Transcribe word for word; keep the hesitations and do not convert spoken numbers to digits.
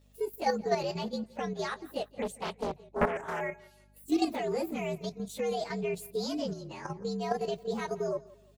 This is so good, and I think from the opposite perspective, for our students or listeners, making sure they understand and email. We know that if we have a little